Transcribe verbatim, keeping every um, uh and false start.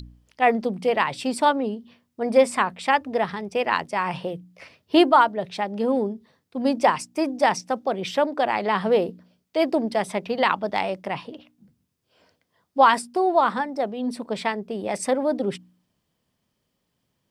कारण तुमचे राशी स्वामी म्हणजे साक्षात ग्रहांचे राजा आहेत. ही बाब लक्षात घेऊन तुम्ही जास्तीत जास्त परिश्रम करायला हवे, ते तुमच्यासाठी लाभदायक राहील. वास्तू, वाहन, जमीन, सुखशांती या सर्व दृष्टी